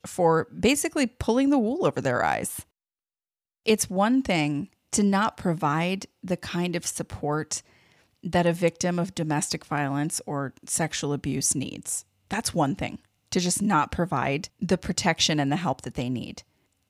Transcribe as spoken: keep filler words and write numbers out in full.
for basically pulling the wool over their eyes. It's one thing to not provide the kind of support that a victim of domestic violence or sexual abuse needs. That's one thing, to just not provide the protection and the help that they need.